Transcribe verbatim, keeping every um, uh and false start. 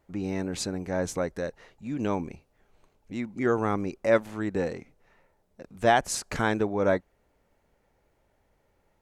B. Anderson and guys like that, you know me. You, you're around me every day. That's kind of what I